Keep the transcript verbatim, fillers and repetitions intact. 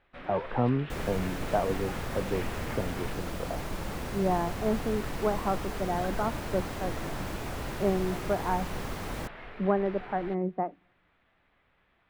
outcomes, and that was a, a big transition for us. Yeah, and I think what helped us get out of the box was partners. And for us, one of the partners that